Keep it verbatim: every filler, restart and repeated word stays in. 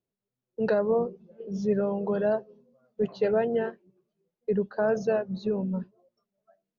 ngabo zirongora rukebanya i rukaza-byuma